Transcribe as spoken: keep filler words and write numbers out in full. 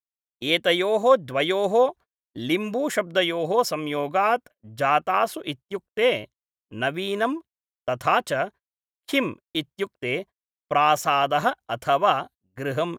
एतयोः द्वयोः लिम्बूशब्दयोः संयोगात् जातासु इत्युक्ते नवीनं तथा च हिम् इत्युक्ते प्रासादः अथवा गृहम्।